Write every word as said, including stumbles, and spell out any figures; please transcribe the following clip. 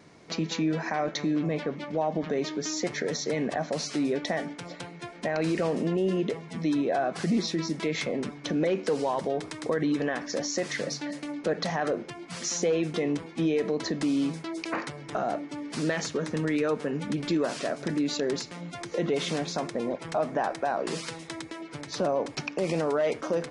teach you how to make a wobble base with Citrus in F L Studio ten. Now, you don't need the uh, Producer's Edition to make the wobble or to even access Citrus, but to have it saved and be able to be uh, messed with and reopened, you do have to have Producer's Edition or something of that value. So you're going to right click